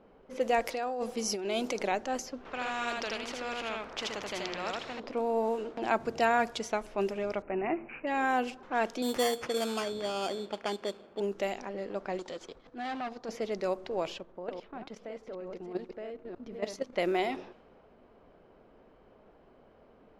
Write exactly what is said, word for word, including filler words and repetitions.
Este de a crea o viziune integrată asupra dorințelor cetățenilor pentru a putea accesa fonduri europene și a atinge cele mai importante puncte ale localității. Noi am avut o serie de opt workshop-uri, acesta este ultimul, pe diverse teme.